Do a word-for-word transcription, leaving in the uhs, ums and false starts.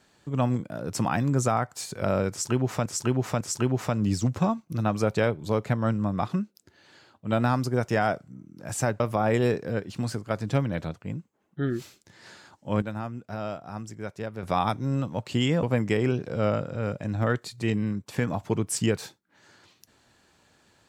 genommen äh, zum einen gesagt, äh, das Drehbuch fand, das Drehbuch fand, das Drehbuch fanden die super. Und dann haben sie gesagt, ja, soll Cameron mal machen. Und dann haben sie gesagt, ja, es ist halt, weil äh, ich muss jetzt gerade den Terminator drehen. Mhm. Und dann haben äh, haben sie gesagt, ja, wir warten, okay, wenn Gail äh, äh, and Hurt den Film auch produziert.